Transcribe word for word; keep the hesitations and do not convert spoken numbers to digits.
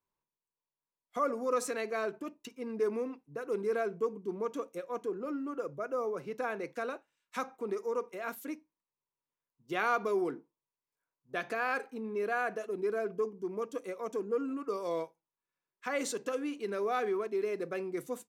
hol wuro Sénégal totti inde mum daɗodiral dogdu moto e oto lolluɗo baɗowo hitande kala hakkunde Europe e Afrique. Jaabawol Dakar innira daɗodiral dogdu moto e oto lolluɗo o hayso tawi ina wawi waɗirede bange fof